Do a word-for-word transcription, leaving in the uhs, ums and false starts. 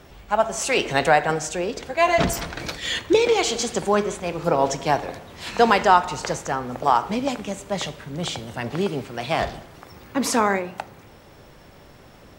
How about the street? Can I drive down the street? Forget it. Maybe I should just avoid this neighborhood altogether. Though my doctor's just down the block, maybe I can get special permission if I'm bleeding from the head. I'm sorry.